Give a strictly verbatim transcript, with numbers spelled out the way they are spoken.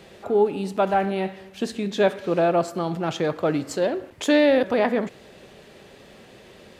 i zbadanie wszystkich drzew, które rosną w naszej okolicy. Czy pojawią się